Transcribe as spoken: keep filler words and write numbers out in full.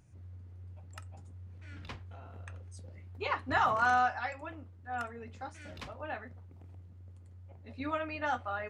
Uh, this way. Yeah, no, uh, I wouldn't uh, really trust him, but whatever. If you want to meet up, I